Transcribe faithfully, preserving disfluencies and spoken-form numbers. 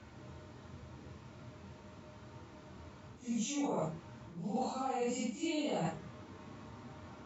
Ты че, глухая тетеря?